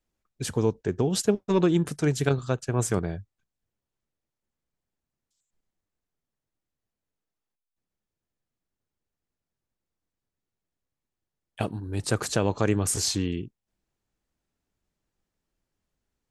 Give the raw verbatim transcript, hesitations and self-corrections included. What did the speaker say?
仕事ってどうしてもそのインプットに時間かかっちゃいますよね。いや、めちゃくちゃわかりますし、